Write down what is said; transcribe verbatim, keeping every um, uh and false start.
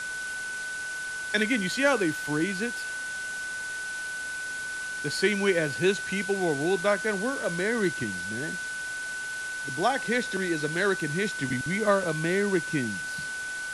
And again, you see how they phrase it? The same way as his people were ruled back then. We're Americans, man. The black history is American history. We are Americans.